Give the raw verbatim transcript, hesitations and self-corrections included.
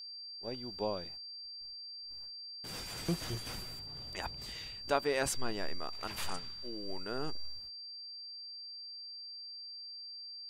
Why you boy? Okay. Ja, da wir erstmal ja immer anfangen ohne